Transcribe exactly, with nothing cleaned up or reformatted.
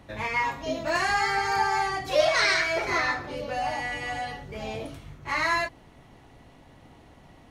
Happy birthday, happy birthday.